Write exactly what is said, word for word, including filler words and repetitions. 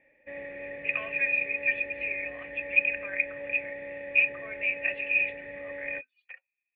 It offers research material on Jamaican art and culture and coordinates educational programs.